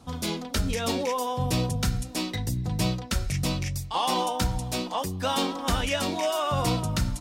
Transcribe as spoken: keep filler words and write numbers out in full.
yawo oh okan yawo